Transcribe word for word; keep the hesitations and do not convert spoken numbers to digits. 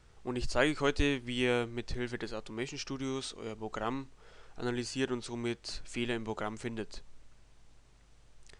Und ich zeige euch heute, wie ihr mit Hilfe des Automation Studios euer Programm analysiert und somit Fehler im Programm findet.